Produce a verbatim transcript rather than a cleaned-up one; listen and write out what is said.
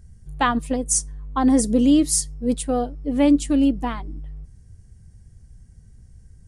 pamphlets on his beliefs which were eventually banned.